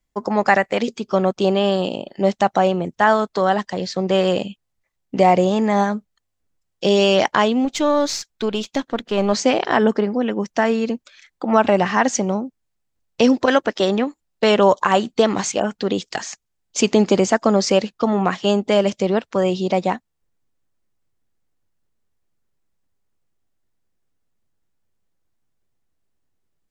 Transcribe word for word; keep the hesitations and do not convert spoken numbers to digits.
como característico, no tiene, no está pavimentado, todas las calles son de, de arena. Eh, hay muchos turistas porque, no sé, a los gringos les gusta ir como a relajarse, ¿no? Es un pueblo pequeño, pero hay demasiados turistas. Si te interesa conocer como más gente del exterior, puedes ir allá.